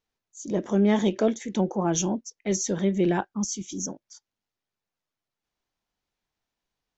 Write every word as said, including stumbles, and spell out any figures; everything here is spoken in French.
Si la première récolte fut encourageante, elle se révéla insuffisante.